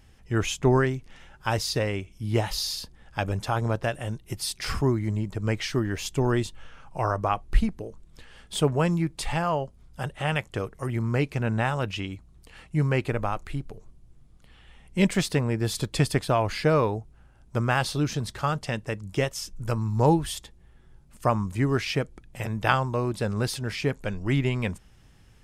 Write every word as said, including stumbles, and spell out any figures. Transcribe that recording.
your story, I say yes. I've been talking about that, and it's true. You need to make sure your stories are about people. So when you tell an anecdote or you make an analogy, you make it about people. Interestingly, the statistics all show the Mass Solutions content that gets the most from viewership and downloads and listenership and reading and